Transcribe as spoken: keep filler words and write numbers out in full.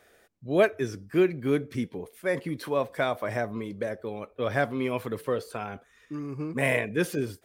What is good, good people? Thank you, twelve Kyle, for having me back on, or having me on for the first time. Mm-hmm. Man, this is